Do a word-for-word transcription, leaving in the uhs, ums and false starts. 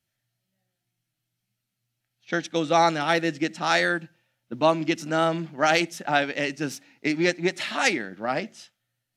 Church goes on, the eyelids get tired, the bum gets numb, right? Uh, it just it, we, get, we get tired, right?